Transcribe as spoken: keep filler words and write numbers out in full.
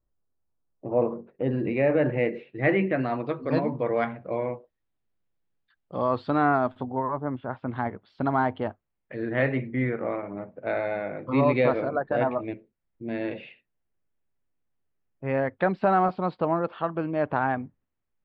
غلط، الإجابة الهادي. الهادي كان على ما أتذكر إنه الهادي. أكبر واحد، أه. اه اصل انا في الجغرافيا مش احسن حاجه، بس انا معاك يعني. الهادي كبير، أه آه، دي خلاص الإجابة هسألك انا متأكد بقى. منها. ماشي. هي كام سنه مثلا استمرت حرب المئة عام؟